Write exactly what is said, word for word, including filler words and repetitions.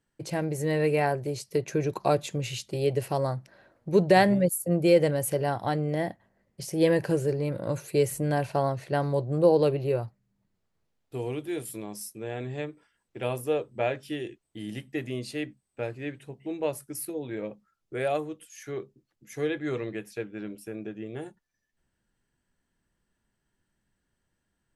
Geçen bizim eve geldi işte çocuk açmış işte yedi falan. Bu Hı hı. denmesin diye de mesela anne işte yemek hazırlayayım of yesinler falan filan modunda olabiliyor. Doğru diyorsun aslında. Yani hem biraz da belki iyilik dediğin şey belki de bir toplum baskısı oluyor. Veyahut şu şöyle bir yorum getirebilirim senin dediğine.